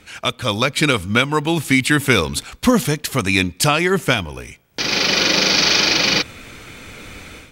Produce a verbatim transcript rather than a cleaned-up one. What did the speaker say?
A collection of memorable feature films, perfect for the entire family.